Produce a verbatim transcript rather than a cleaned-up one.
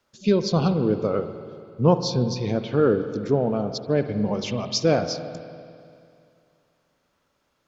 He feels so hungry, though, not since he had heard the drawn-out scraping noise from upstairs.